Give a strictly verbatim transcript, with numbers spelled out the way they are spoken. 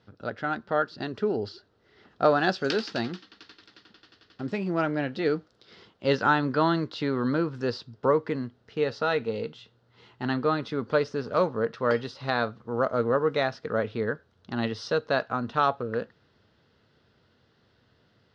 electronic parts, and tools. Oh, and as for this thing, I'm thinking what I'm going to do is I'm going to remove this broken P S I gauge, and I'm going to replace this over it to where I just have a rubber gasket right here, and I just set that on top of it.